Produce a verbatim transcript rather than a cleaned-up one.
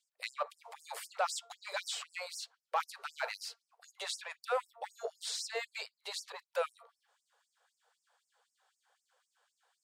Ela atribui o fim das coligações partidárias, o distritão ou o semidistritão.